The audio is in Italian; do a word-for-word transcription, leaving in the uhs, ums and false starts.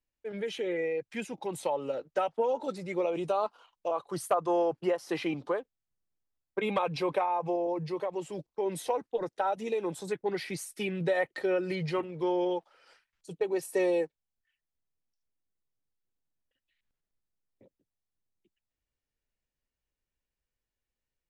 Invece più su console. Da poco, ti dico la verità, ho acquistato P S cinque. Prima giocavo, giocavo su console portatile, non so se conosci Steam Deck, Legion Go, tutte queste.